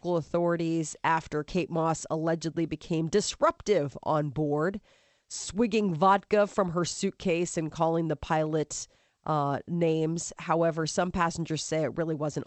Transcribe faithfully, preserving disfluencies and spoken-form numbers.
local authorities after Kate Moss allegedly became disruptive on board, swigging vodka from her suitcase and calling the pilot uh, names. However, some passengers say it really wasn't